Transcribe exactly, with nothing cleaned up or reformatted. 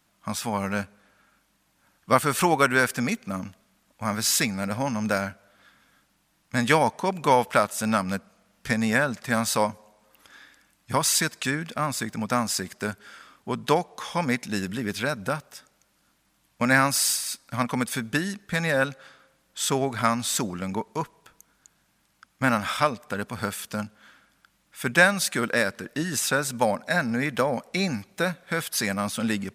Han svarade: varför frågar du efter mitt namn? Och han välsignade honom där. Men Jakob gav platsen namnet Peniel till han sa: jag har sett Gud ansikte mot ansikte, och dock har mitt liv blivit räddat. Och när han, han kommit förbi Peniel såg han solen gå upp, men han haltade på höften. För den skull äter Israels barn ännu idag inte höftsenan som ligger